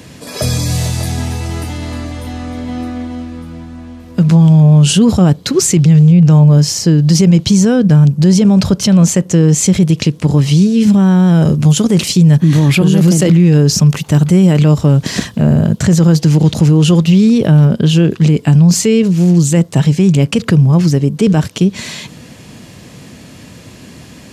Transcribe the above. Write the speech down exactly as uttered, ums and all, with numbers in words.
Bonjour à tous et bienvenue dans ce deuxième épisode, un deuxième entretien dans cette série des clés pour vivre. Bonjour Delphine. Bonjour. Je vous salue sans plus tarder. Alors, euh, très heureuse de vous retrouver aujourd'hui. Euh, je l'ai annoncé, vous êtes arrivée il y a quelques mois, vous avez débarqué